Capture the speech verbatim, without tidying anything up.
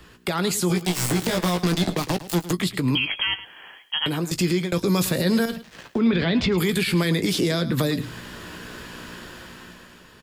gar nicht so richtig sicher war, ob man die überhaupt so wirklich gemacht hat. Dann haben sich die Regeln auch immer verändert. Und mit rein theoretisch meine ich eher, weil